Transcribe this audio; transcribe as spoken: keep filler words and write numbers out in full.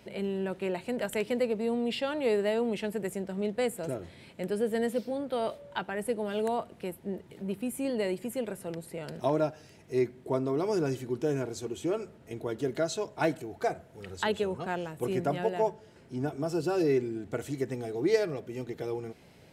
En lo que la gente, o sea, hay gente que pide un millón y hoy debe un millón setecientos mil pesos. Claro. Entonces, en ese punto aparece como algo que es difícil, de difícil resolución. Ahora, eh, cuando hablamos de las dificultades de resolución, en cualquier caso hay que buscar una resolución. Hay que buscarla, ¿no? Porque sí, tampoco, y na, más allá del perfil que tenga el gobierno, la opinión que cada uno